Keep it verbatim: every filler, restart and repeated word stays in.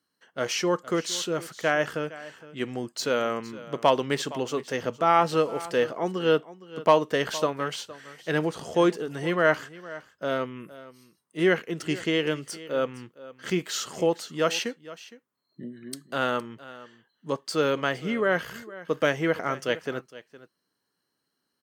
uh, shortcuts uh, verkrijgen. Je moet um, bepaalde missies oplossen tegen bazen of tegen andere bepaalde tegenstanders. En er wordt gegooid een heel erg, um, heel erg intrigerend um, Grieks god jasje. Um, wat, uh, mij heel erg, wat mij heel erg aantrekt. En het